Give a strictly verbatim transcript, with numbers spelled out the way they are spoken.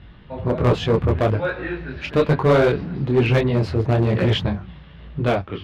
Вопрос Шрила Прабхупады. Что такое движение сознания Кришны? Да.